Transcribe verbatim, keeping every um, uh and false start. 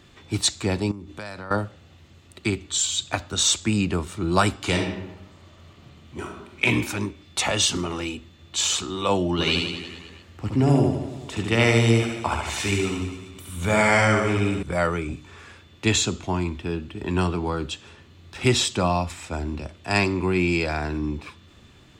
It's getting better. It's at the speed of lichen, you know, infinitesimally, slowly. But no, today I feel very, very disappointed. In other words, pissed off and angry and